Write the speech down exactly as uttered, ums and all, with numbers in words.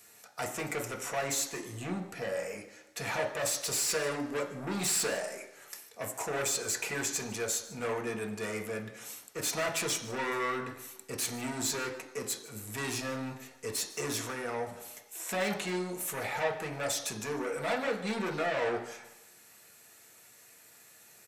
I think of the price that you pay to help us to say what we say. Of course, as Kirsten just noted and David, it's not just word, it's music, it's vision, it's Israel. Thank you for helping us to do it. And I want you to know